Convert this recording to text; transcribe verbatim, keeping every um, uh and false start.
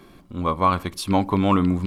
On va voir effectivement comment le mouvement